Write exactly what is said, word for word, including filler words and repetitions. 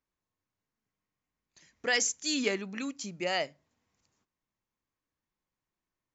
прости я люблю тебя